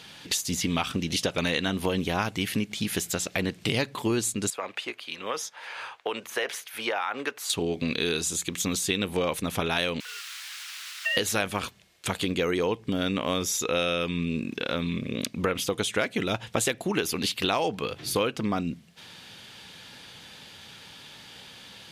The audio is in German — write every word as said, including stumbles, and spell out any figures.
die sie machen, die dich daran erinnern wollen, ja, definitiv ist das eine der Größen des Vampirkinos. Und selbst wie er angezogen ist, es gibt so eine Szene, wo er auf einer Verleihung es ist einfach fucking Gary Oldman aus ähm, ähm, Bram Stoker's Dracula, was ja cool ist. Und ich glaube, sollte man